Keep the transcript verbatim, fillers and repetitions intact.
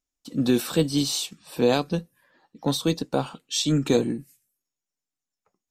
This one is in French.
de Friedrich Werth construite par Schinkel.